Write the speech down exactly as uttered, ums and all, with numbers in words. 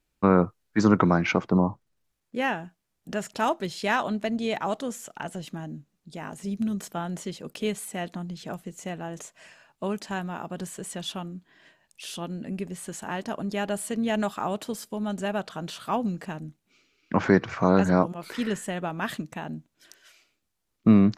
Äh, wie so eine Gemeinschaft immer. Ja, das glaube ich, ja. Und wenn die Autos, also ich meine, ja, siebenundzwanzig, okay, es zählt noch nicht offiziell als Oldtimer, aber das ist ja schon, schon ein gewisses Alter. Und ja, das sind ja noch Autos, wo man selber dran schrauben kann. Auf jeden Fall, Also wo ja. man vieles selber machen kann. Mhm.